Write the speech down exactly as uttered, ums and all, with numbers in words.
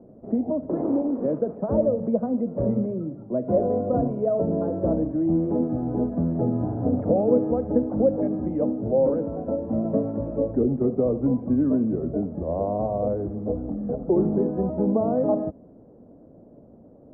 People screaming, there's a child behind it dreaming. Like everybody else, I've got a dream. Oh, I'd like to quit and be a florist. Gunther does interior design. Ulf is into mine.